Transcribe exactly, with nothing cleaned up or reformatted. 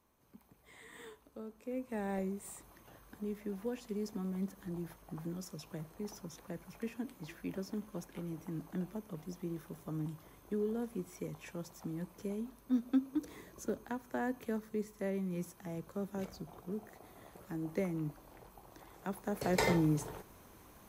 Okay guys, and if you've watched to this moment and if you've not subscribed, please subscribe. Subscription is free, doesn't cost anything. I'm part of this beautiful family. You will love it here, trust me. Okay. So after carefully stirring it, I cover to cook, and then after five minutes